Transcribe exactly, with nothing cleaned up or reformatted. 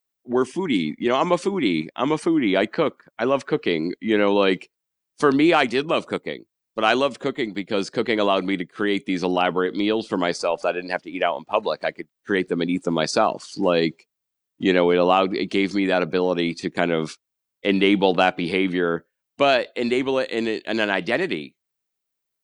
we're foodie. You know, I'm a foodie. I'm a foodie. I cook. I love cooking. You know, like for me, I did love cooking, but I loved cooking because cooking allowed me to create these elaborate meals for myself that I didn't have to eat out in public. I could create them and eat them myself. Like, you know, it allowed, it gave me that ability to kind of enable that behavior, but enable it in, in an identity.